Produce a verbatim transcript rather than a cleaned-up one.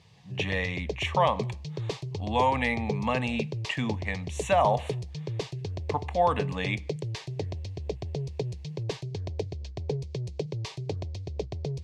J. Trump, loaning money to himself, purportedly